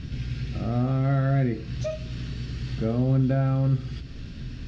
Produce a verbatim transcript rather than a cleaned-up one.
Alrighty, going down.